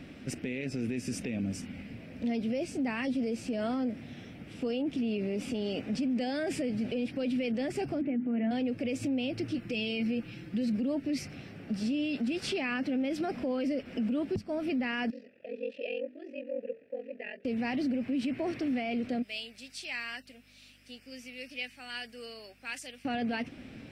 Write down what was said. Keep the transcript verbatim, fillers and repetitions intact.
as peças desses temas? A diversidade desse ano foi incrível, assim, de dança, de, a gente pôde ver dança contemporânea, o crescimento que teve dos grupos de, de teatro, a mesma coisa, grupos convidados, a gente é inclusive um grupo convidado, tem vários grupos de Porto Velho também, de teatro, que inclusive eu queria falar do Pássaro Fora do Ar,